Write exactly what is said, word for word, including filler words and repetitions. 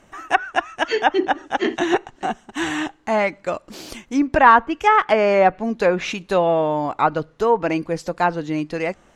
Ecco, in pratica è appunto è uscito ad ottobre, in questo caso Genitori